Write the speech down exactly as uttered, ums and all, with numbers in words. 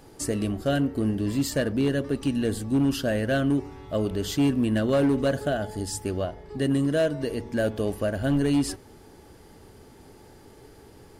سلیم خان کندوزي سربیره پکې لسګونو شاعرانو او د شعر مینوالو برخه اخیستې وه. د ننګرهار د اطلاعات او فرهنګ رئیس